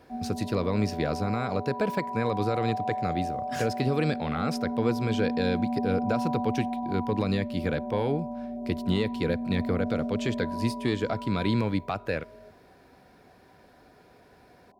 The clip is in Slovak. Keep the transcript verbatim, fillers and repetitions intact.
sa cítila veľmi zviazaná, ale to je perfektné, lebo zároveň je to pekná výzva. Teraz keď hovoríme o nás, tak povedzme, že e, dá sa to počuť podľa nejakých repov. Keď nejaký rap, nejakého repera počuješ, tak zisťuješ, že aký má rímový pater.